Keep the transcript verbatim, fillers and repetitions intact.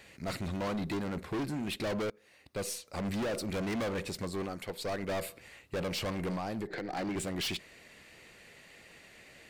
nach, nach neuen Ideen und Impulsen. Und ich glaube, das haben wir als Unternehmer, wenn ich das mal so in einem Topf sagen darf, ja dann schon gemein. Wir können einiges an Geschichten